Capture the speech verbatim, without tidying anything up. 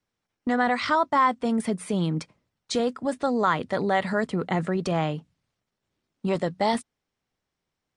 No matter how bad things had seemed, Jake was the light that led her through every day. "You're the best